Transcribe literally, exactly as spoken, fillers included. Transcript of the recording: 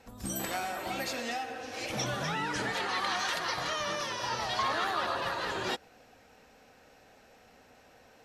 자, 컴팩션이야?